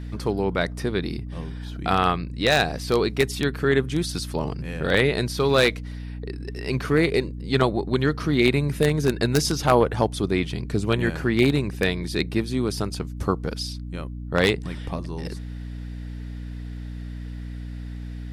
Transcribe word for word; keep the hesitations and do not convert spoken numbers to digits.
frontal lobe activity. Oh, sweet. Um, yeah, so it gets your creative juices flowing, yeah. right? And so like, and create, and you know, when you're creating things, and, and this is how it helps with aging, because when yeah. you're creating things, it gives you a sense of purpose. Yep. Right? Like puzzles. It,